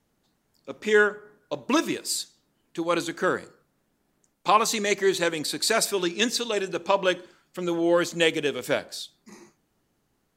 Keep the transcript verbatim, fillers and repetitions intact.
appear oblivious to what is occurring. Policymakers having successfully insulated the public from the war's negative effects.